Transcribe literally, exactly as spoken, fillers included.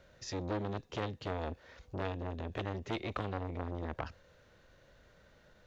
C'est deux minutes quelques de, de, de pénalité et qu'on allait gagner la partie.